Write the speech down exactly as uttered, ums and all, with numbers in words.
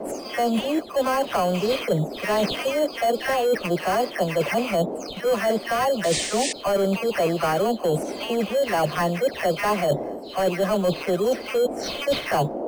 Sanjeev Kumar foundation राष्ट्रीय स्तर का एक विकास संगठन है जो हर साल बच्चों और उनके परिवारों को सीधे लाभान्वित करता है और यह मुख्य रूप से शिक्षा,